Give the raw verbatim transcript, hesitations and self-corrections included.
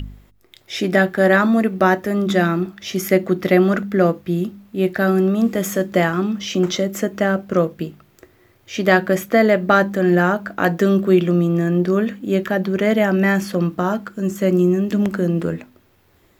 Și dacă ramuri bat în geam și se cutremur plopii, e ca în minte să te am și încet să te apropii. Și dacă stele bat în lac, adâncul luminându-l, e ca durerea mea s-o împac, înseninându-mi gândul.